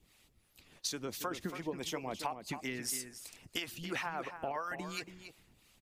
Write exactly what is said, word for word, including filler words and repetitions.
So the first group of people in the show I want to talk to is if you have already